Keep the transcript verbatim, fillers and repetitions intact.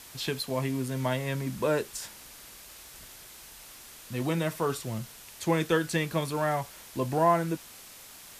chips while he was in Miami, but they win their first one. twenty thirteen comes around. LeBron in the